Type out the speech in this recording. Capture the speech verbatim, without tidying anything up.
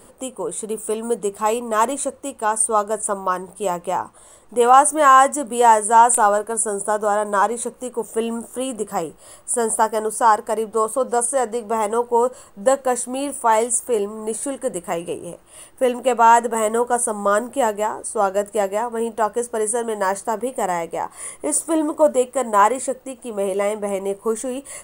को श्री फिल्म दिखाई, नारी शक्ति का स्वागत सम्मान किया गया। देवास में आज बी आजाद सावरकर संस्था द्वारा नारी शक्ति को फिल्म फ्री दिखाई। संस्था के अनुसार करीब दो सौ दस से अधिक बहनों को द कश्मीर फाइल्स फिल्म निःशुल्क दिखाई गई है। फिल्म के बाद बहनों का सम्मान किया गया, स्वागत किया गया, वहीं टॉकीज परिसर में नाश्ता भी कराया गया। इस फिल्म को देखकर नारी शक्ति की महिलाएं बहनें खुश हुई।